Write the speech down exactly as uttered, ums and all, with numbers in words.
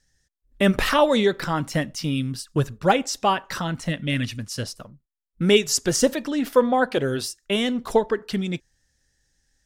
Empower your content teams with Brightspot Content Management System, made specifically for marketers and corporate communications.